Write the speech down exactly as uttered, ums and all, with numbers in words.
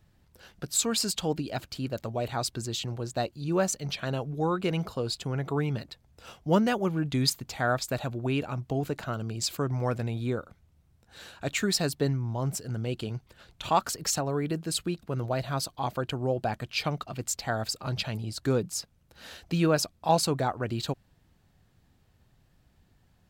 But sources told the F T that the White House position was that U S and China were getting close to an agreement, one that would reduce the tariffs that have weighed on both economies for more than a year. A truce has been months in the making. Talks accelerated this week when the White House offered to roll back a chunk of its tariffs on Chinese goods. The U S also got ready to